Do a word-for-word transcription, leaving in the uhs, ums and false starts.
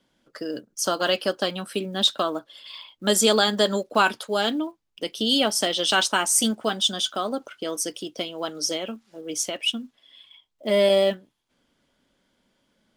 que só agora é que eu tenho um filho na escola. Mas ele anda no quarto ano daqui, ou seja, já está há cinco anos na escola, porque eles aqui têm o ano zero, a reception. Uh,